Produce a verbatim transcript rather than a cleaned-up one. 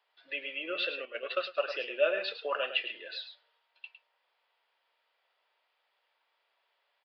divididos en numerosas parcialidades o rancherías.